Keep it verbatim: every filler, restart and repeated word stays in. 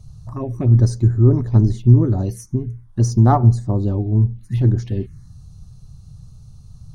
Auch aber das Gehirn kann sich nur leisten, wessen Nahrungsversorgung sichergestellt ist.